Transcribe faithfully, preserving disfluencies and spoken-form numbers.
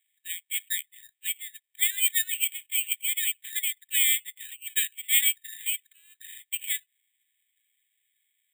they're different, which is really, really interesting if you're doing Punnett squares and talking about genetics in high school, because